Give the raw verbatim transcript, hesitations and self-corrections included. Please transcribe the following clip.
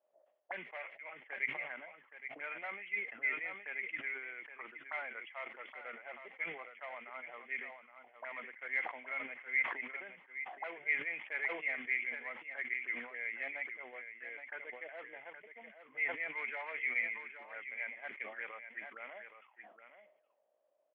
Enflasyon sergi hene برنامجی هیزین سرکی کردستان را چهار کارکران هر بکن و چوان آن هودیلی نام دکتریا کنگرام نکویسی کردن او هیزین سرکی هم بیجن و هگیج ینک و کدک هر هر بکن هیزین رجاوا جوینی یعنی هر کس راست بیزنه